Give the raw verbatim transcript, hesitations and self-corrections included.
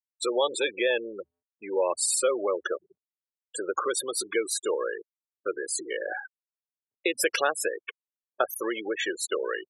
So once again, you are so welcome to the Christmas ghost story for this year. It's a classic, a Three Wishes story.